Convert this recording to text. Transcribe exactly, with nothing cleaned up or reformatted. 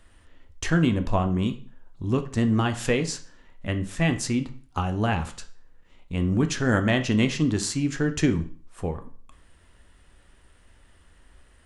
turning upon me, looked in my face, and fancied I laughed, in which her imagination deceived her too, for